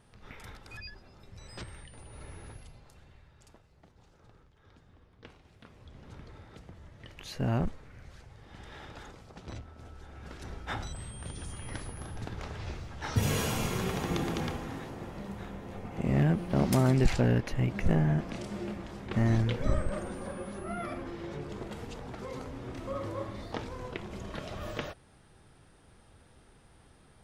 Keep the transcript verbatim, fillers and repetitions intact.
What's that? Yeah, don't mind if I take that. And